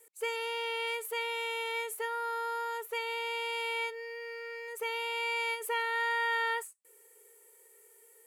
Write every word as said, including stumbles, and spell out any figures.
せーせーそーせーんせーさーす。